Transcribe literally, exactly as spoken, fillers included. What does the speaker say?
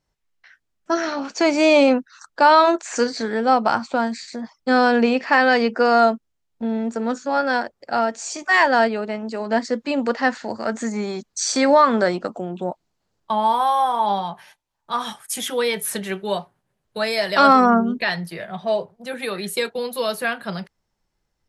啊，我最近刚辞职了吧，算是，嗯、离开了一个，嗯，怎么说呢，呃，期待了有点久，但是并不太符合自己期望的一个工作。哦，啊，其实我也辞职过，我也了解这种嗯，感觉。然后就是有一些工作，虽然可能